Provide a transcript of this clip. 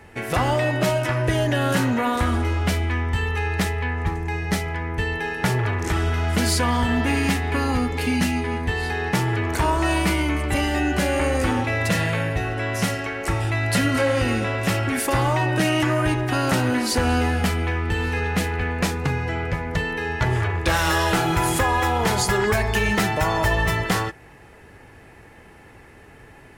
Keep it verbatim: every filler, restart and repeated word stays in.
We've all but been unwrong. The zombie bookies calling in their dance. Too late, we've all been repossessed. Down falls the wrecking ball.